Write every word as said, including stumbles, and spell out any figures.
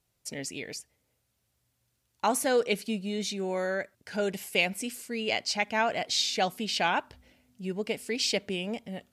listeners' ears. Also, if you use your code FANCYFREE at checkout at Shelfie Shop, you will get free shipping. And